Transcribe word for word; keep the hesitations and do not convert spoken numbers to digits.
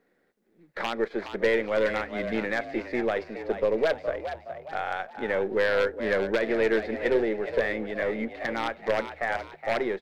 Congress is debating whether or not you need an F C C license to build a website. Uh, you know, where you know regulators in Italy were saying, you know, you cannot broadcast audio